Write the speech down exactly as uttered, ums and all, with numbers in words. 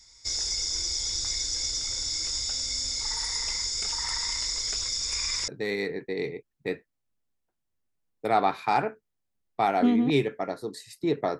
De, de, de trabajar para uh-huh. vivir, para subsistir, para